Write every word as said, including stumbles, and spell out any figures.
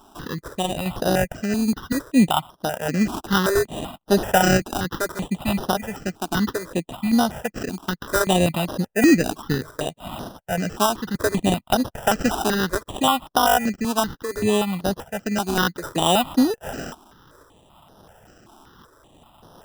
There is a key Chicken Doctor Teil deshalb Strategischen Tages des Verbandes für Klimaschutz im Traktor bei der deutschen Umwelthilfe. Es war natürlich eine ganz klassische Rückschlagbar mit Jurastudium und das Referendariat durchlaufen.